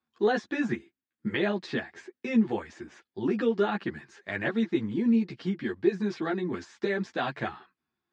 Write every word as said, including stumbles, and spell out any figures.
Less busy. Mail checks, invoices, legal documents, and everything you need to keep your business running with Stamps dot com.